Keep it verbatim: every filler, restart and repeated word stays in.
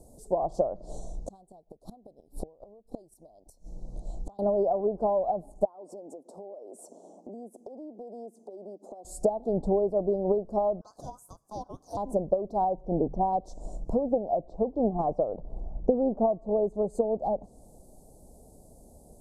dishwasher. Contact the company for a replacement. Finally, a recall of thousands of toys. These itty-bitties baby plush stacking toys are being recalled because the fairy cats and bow ties can detach, posing a choking hazard. The recalled toys were sold at